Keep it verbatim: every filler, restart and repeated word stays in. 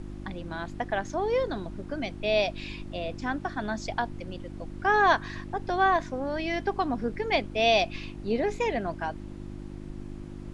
あります。だからそういうのも含めて、えー、ちゃんと話し合ってみるとか、あとはそういうとこも含めて許せるのか